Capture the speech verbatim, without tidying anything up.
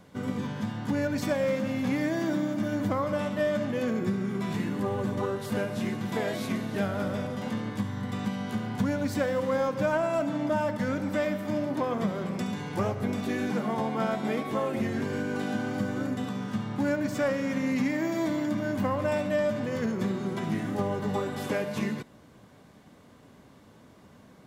Will he say to you, move on, I never knew you or the works that you confess you've done? Will he say, well done, my good and faithful one, welcome to the home I've made for you? Will he say to you, move on, I never knew you or the works that you